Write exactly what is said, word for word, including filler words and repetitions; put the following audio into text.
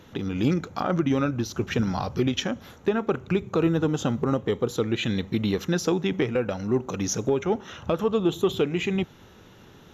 તેની લિંક આ વિડીયોના ડિસ્ક્રિપ્શનમાં આપેલી છે, તેના પર ક્લિક કરીને તમે સંપૂર્ણ પેપર સોલ્યુશનની પીડીએફને સૌથી પહેલાં ડાઉનલોડ કરી શકો છો, અથવા તો દોસ્તો સોલ્યુશનની